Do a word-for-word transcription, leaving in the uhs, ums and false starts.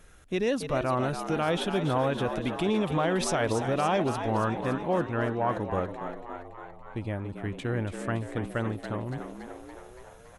It is but honest that I should acknowledge at the beginning of my recital that I was born an ordinary Wogglebug, began the creature in a frank and friendly tone.